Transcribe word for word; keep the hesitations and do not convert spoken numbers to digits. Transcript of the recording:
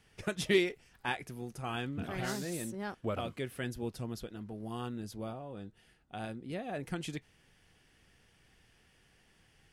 country act of all time, nice. apparently. Nice. And yeah. well our good friends Will Thomas went number one as well. And um, yeah, and country. To-